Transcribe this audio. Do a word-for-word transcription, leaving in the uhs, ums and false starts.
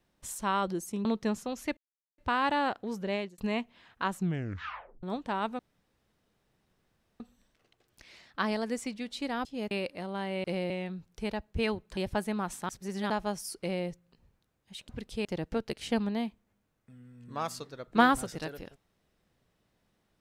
passado, assim, a manutenção separa os dreads, né? As merdas não tava. Aí ela decidiu tirar, porque ela é, é terapeuta, ia fazer massagem, já tava, é, acho que porque é terapeuta que chama, né? Massoterapeuta. Massoterapeuta.